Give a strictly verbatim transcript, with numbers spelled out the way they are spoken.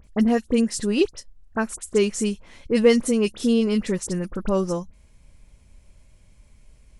And have things to eat? Asked Stacy, evincing a keen interest in the proposal.